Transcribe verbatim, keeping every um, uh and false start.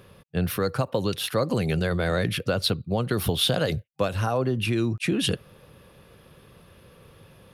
And for a couple that's struggling in their marriage, that's a wonderful setting. But how did you choose it?